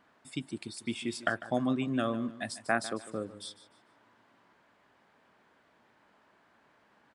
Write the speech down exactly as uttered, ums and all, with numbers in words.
Epiphytic species are commonly known as tassel ferns.